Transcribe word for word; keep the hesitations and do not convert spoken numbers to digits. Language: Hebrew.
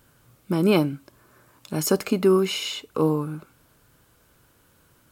מעניין, לעשות קידוש או